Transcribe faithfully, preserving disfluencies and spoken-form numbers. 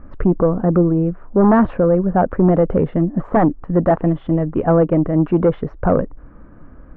people, I believe, will naturally, without premeditation, assent to the definition of the elegant and judicious poet.